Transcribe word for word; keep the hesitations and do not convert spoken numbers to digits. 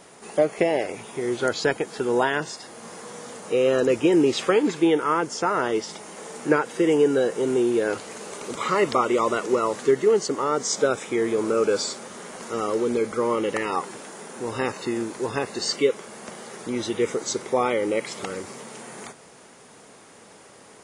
Okay, here's our second to the last. And again, these frames being odd-sized, not fitting in the in the uh, hide body all that well. They're doing some odd stuff here. You'll notice uh, when they're drawing it out. We'll have to we'll have to skip, use a different supplier next time.